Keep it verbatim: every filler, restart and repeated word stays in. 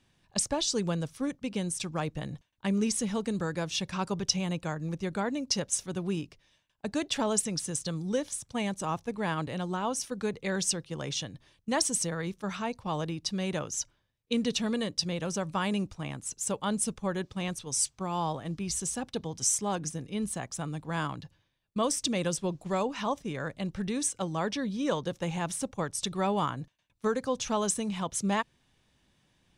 especially when the fruit begins to ripen. I'm Lisa Hilgenberg of Chicago Botanic Garden with your gardening tips for the week. A good trellising system lifts plants off the ground and allows for good air circulation, necessary for high-quality tomatoes. Indeterminate tomatoes are vining plants, so unsupported plants will sprawl and be susceptible to slugs and insects on the ground. Most tomatoes will grow healthier and produce a larger yield if they have supports to grow on. Vertical trellising helps match